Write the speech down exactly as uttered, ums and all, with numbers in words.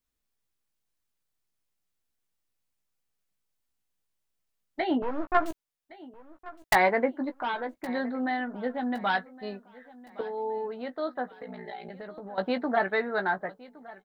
नहीं ये सब नहीं ये सब आएगा देख तुझे कागज के जो जो मैं जैसे हमने बात की तो ये तो सस्ते मिल जाएंगे तेरे को बहुत, ये तू घर पे भी बना सकती है।